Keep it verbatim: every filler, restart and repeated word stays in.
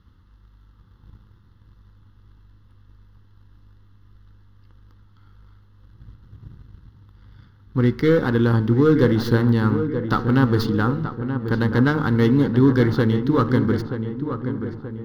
Mereka adalah dua garisan yang tak pernah bersilang. Kadang-kadang anda ingat dua garisan itu akan bersilang.